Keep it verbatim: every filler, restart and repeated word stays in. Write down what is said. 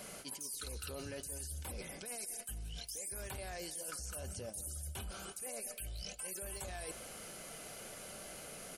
It you say, come let us beg, beg. Beg on the eyes of Satan. Beg, beg on the eyes.